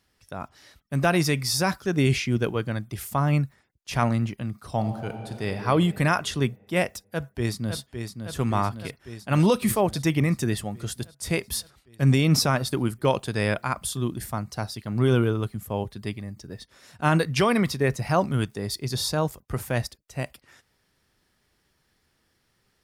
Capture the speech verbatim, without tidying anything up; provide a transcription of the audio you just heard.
that. And that is exactly the issue that we're going to define, challenge and conquer today. How you can actually get a business, a business to market. Business. And I'm looking forward to digging into this one because the tips and the insights that we've got today are absolutely fantastic. I'm really, really looking forward to digging into this. And joining me today to help me with this is a self-professed tech